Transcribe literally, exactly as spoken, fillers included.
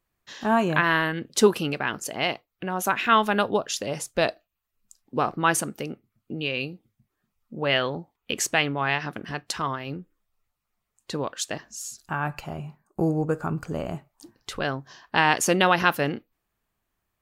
Oh, yeah. And talking about it. And I was like, how have I not watched this? But, well, My Something New will explain why I haven't had time to watch this. Okay. All will become clear. Twill. Uh, so, no, I haven't.